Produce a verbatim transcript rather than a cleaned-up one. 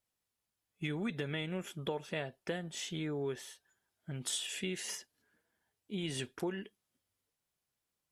Yewwi-d amaynut ddurt iɛeddan s yiwet n tseffift i izewwel.